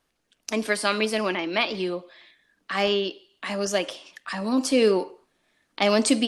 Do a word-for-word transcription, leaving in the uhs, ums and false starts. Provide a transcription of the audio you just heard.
And for some reason, when I met you, I I was like, I want to, I want to be